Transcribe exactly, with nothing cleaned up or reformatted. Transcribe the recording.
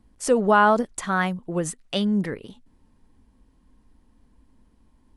So Wild Thyme was angry.